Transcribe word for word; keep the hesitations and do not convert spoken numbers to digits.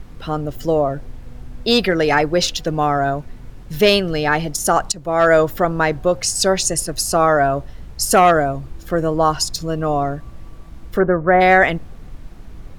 upon the floor. Eagerly I wished the morrow. Vainly I had sought to borrow from my book surcease of sorrow, sorrow for the lost Lenore, for the rare and